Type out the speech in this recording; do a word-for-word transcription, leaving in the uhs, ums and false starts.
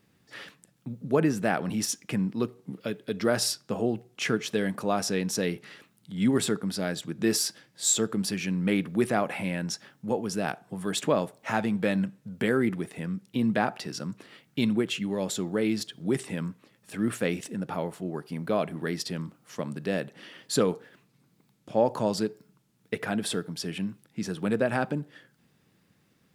What is that when he can look uh, address the whole church there in Colossae and say, you were circumcised with this circumcision made without hands? What was that? Well, verse twelve, having been buried with him in baptism, in which you were also raised with him through faith in the powerful working of God who raised him from the dead. So Paul calls it a kind of circumcision. He says, when did that happen?